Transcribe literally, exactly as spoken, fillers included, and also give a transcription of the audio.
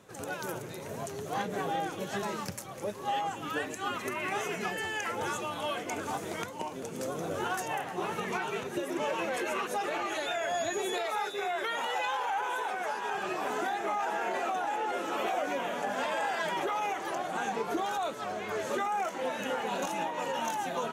Cross! Cross!